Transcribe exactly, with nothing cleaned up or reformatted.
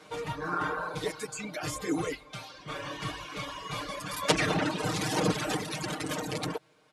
Ya te chingaste, güey.